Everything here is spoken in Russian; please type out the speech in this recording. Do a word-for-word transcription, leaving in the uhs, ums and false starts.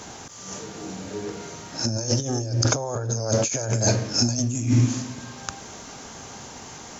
найди мне от кого родила чарли найди